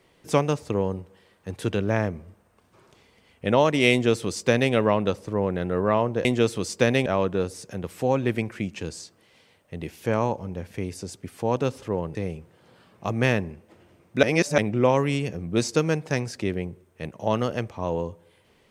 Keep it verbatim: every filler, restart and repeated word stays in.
on the throne and to the Lamb. And all the angels were standing around the throne, and around the angels were standing elders and the four living creatures. And they fell on their faces before the throne, saying, Amen. Blessing and glory and wisdom and thanksgiving and honor and power